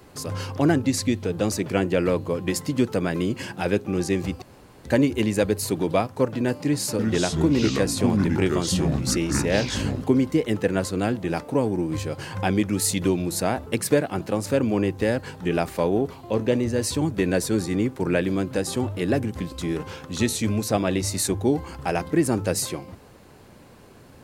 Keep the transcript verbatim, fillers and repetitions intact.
On en discute dans ce grand dialogue de Studio Tamani avec nos invités. Kani Elisabeth Sogoba, coordinatrice de la communication de prévention du C I C R, Comité international de la Croix-Rouge. Amidou Sido Moussa, expert en transfert monétaire de la F A O, Organisation des Nations Unies pour l'alimentation et l'agriculture. Je suis Moussa Malé Sissoko à la présentation.